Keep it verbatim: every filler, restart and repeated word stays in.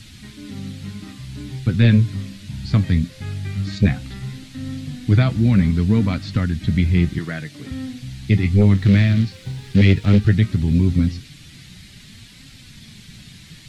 But then, something snapped. Without warning, the robot started to behave erratically. It ignored commands, made unpredictable movements,